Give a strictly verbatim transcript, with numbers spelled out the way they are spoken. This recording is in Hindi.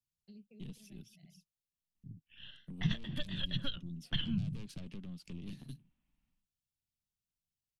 यस यस मैं तो एक्साइटेड हूँ उसके लिए।